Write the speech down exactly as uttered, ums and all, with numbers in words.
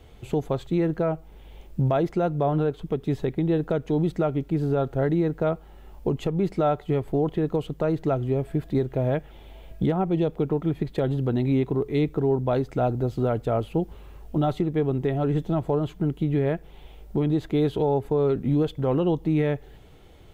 So first year का, बाईस लाख बावन हज़ार एक सौ पच्चीस सेकेंड ईयर का, चौबीस लाख इक्कीस हज़ार थर्ड ईयर का और छब्बीस लाख जो है फोर्थ ईयर का और सत्ताईस लाख जो है फिफ्थ ईयर का है। यहाँ पे जो आपके टोटल फिक्स चार्जेस बनेंगे एक करोड़ एक करोड़ बाईस लाख दस हज़ार चार सौ उनासी रुपये बनते हैं। और इसी तरह फॉरेन स्टूडेंट की जो है वो in this case of US dollar होती है।